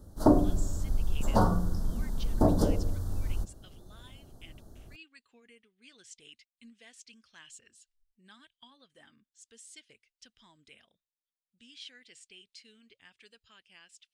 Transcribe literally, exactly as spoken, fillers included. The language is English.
plus syndicated or generalized recordings of live and pre-recorded real estate investing classes, not all of them specific to Palmdale. Be sure to stay tuned after the podcast